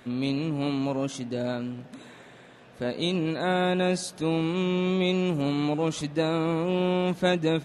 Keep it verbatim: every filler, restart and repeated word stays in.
منهم رشدا فإن آنستم منهم رشدا فادفعوا